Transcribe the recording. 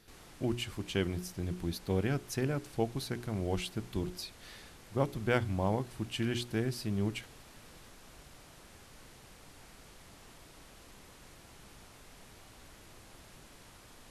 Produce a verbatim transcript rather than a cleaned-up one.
учи в учебниците ни по история, целият фокус е към лошите турци. Когато бях малък, в училище си ни учих